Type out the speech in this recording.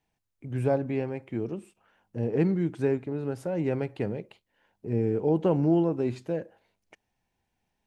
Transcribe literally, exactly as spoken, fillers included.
Güzel bir yemek yiyoruz. E, en büyük zevkimiz mesela yemek yemek. E, o da Muğla'da işte